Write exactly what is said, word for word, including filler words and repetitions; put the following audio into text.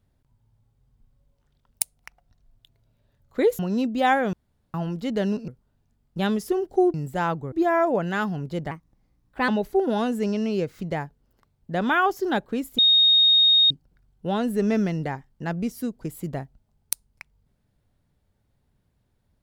Kristimonyi biara m ahomgyeda no Nyamesom kuw ndze agor biara wɔ n'ahomgyeda. Kramofo wɔn dze no yɛ fida. Dɛm ara nso na Kristian wɔn dze memenda na bi so kwasida.